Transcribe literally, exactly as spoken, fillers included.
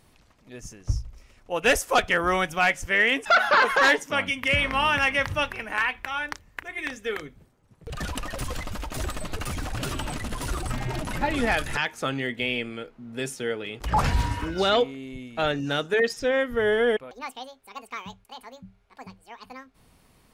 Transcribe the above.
This is... Well, this fucking ruins my experience. The first fucking game on, I get fucking hacked on. Look at this dude. How do you have hacks on your game this early? Well, Jeez. Another server. You know what's crazy? So I got this car, right? I didn't tell you. I put like zero ethanol.